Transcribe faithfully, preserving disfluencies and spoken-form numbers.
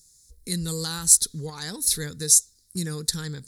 in the last while throughout this, you know, time of